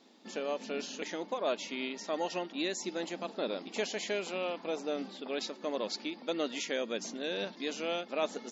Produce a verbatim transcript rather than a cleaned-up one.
Trzeba przecież się uporać i samorząd jest i będzie partnerem. I cieszę się, że prezydent Bronisław Komorowski, będąc dzisiaj obecny, bierze wraz z